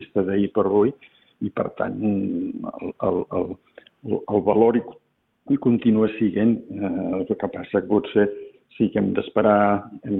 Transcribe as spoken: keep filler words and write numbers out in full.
d'ahir per avui, i per tant el, el, el, el valor hi continua sent. Eh, el que passa que potser sí que hem d'esperar, hem